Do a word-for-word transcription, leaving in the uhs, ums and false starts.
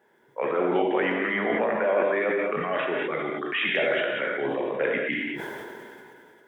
az Európai Unióban, de azért más országok sikeresebbek voltak a debiti